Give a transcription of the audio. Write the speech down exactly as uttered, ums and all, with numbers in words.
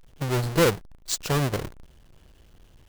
He was dead, strangled.